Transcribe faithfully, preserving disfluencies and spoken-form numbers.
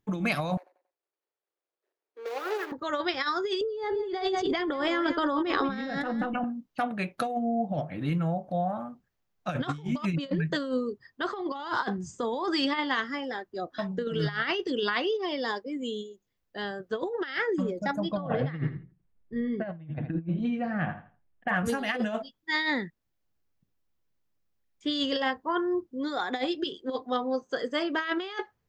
Đố mẹo không? Nó là một câu đố mẹo, dĩ nhiên thì đây chị đang đố em là câu đố mẹo mà. Trong, trong, trong, trong cái câu hỏi đấy nó có ẩn nó không ý có gì biến từ, nó không có ẩn số gì hay là hay là kiểu không, từ lái, từ lấy hay là cái gì uh, dấu má gì không, ở trong, trong cái câu đấy cả. Ừ. Tức là mình phải tự nghĩ ra. Làm mình sao để ăn được? Ra. Thì là con ngựa đấy bị buộc vào một sợi dây ba mét.